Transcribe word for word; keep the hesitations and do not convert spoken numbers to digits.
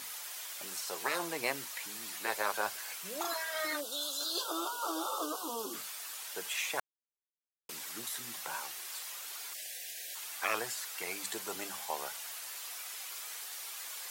and the surrounding M Ps let out a that shouted and loosened bounds. Alice gazed at them in horror.